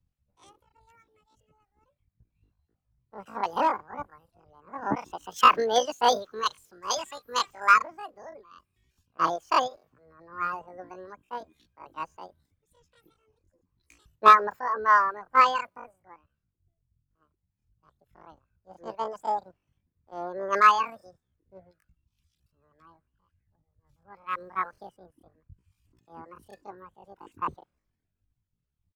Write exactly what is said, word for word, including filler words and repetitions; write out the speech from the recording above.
Eu trabalhei agora, vai, trabalhando agora. Se fechar mesmo, sei como é que se meia, sei como é que se lavra, sei tudo, não é? Aí sei, não, não há dúvida nenhuma que sei, já sei. Não, o meu, meu, meu pai era professor. É, aqui foi. Eu sempre venho a ser, a minha mãe era aqui. Uhum. Minha mãe, agora já moravam aqui assim em cima. Eu nasci aqui, eu nasci aqui, está aqui.